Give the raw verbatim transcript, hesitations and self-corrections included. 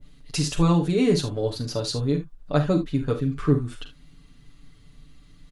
It is twelve years or more since I saw you. I hope you have improved.